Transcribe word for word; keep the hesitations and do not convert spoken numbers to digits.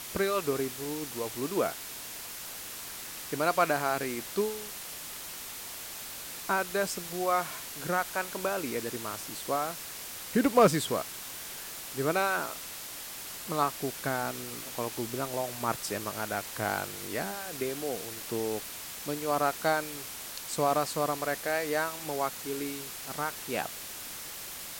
April dua ribu dua puluh dua, dimana pada hari itu ada sebuah gerakan kembali ya dari mahasiswa, hidup mahasiswa, dimana melakukan, kalau gue bilang long march ya, mengadakan ya demo untuk menyuarakan suara-suara mereka yang mewakili rakyat.